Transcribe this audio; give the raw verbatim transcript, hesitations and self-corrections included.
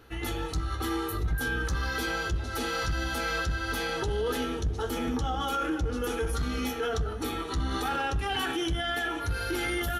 Para que la quiero, quiero